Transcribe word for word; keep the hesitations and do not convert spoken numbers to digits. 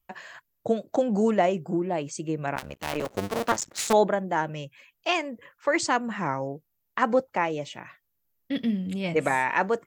kung kung gulay, gulay, sige marami tayo. Kung prutas, sobrang dami. And for somehow, abot kaya siya. Mm, 'Di yes. ba? Abot